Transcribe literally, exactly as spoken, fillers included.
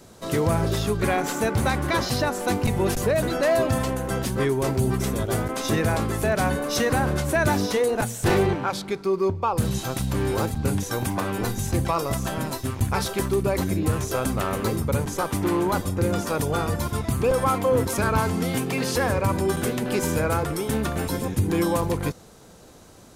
Que eu acho graça é da cachaça que você me deu. Meu amor, será, cheira, será, cheira, será, cheira, sei. Acho que tudo balança, tua dança é um balance, balança. Acho que tudo é criança na lembrança, tua trança no ar. Meu amor, será de mim, que cheira, amor, que será de mim? Meu amor, que